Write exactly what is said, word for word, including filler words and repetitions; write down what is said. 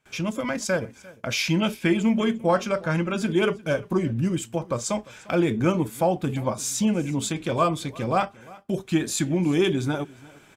A China foi mais séria. A China fez um boicote da carne brasileira, é, proibiu exportação, alegando falta de vacina, de não sei o que lá, não sei o que lá, porque, segundo eles, né,